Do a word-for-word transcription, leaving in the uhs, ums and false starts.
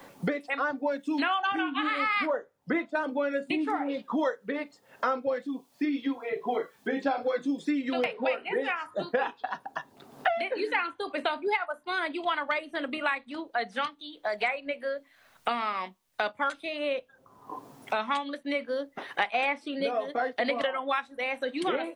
Bitch, and I'm going to no, no, no, see you in court. Bitch, I'm going to see Detroit. you in court. Bitch, I'm going to see you in court. Bitch, I'm going to see you okay, in court. Wait, this sounds stupid. this, you sound stupid. So if you have a son, you want to raise him to be like you, a junkie, a gay nigga, um, a perkhead, a homeless nigga, a ashy nigga, no, a nigga all, that don't wash his ass. So you gonna